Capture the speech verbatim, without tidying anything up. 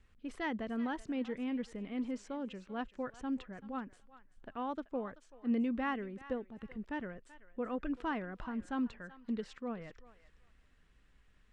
He said that unless Major Anderson and his soldiers left Fort Sumter at once, that all the forts and the new batteries built by the Confederates would open fire upon Sumter and destroy it.